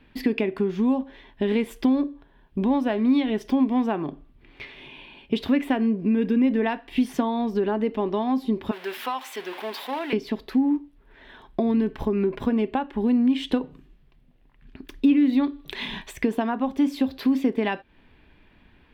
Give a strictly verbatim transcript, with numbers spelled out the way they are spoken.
que quelques jours, restons bons amis, restons bons amants. Et je trouvais que ça me donnait de la puissance, de l'indépendance, une preuve de force et de contrôle. Et surtout, on ne pre- me prenait pas pour une michto. Illusion. Ce que ça m'apportait surtout, c'était la